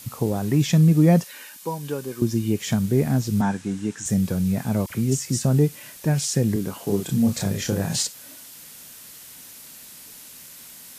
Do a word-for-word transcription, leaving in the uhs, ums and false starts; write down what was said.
کوالیشن میگوید بامداد روز یکشنبه از مرگ یک زندانی عراقی سی ساله در سلول خود مطلع شده است.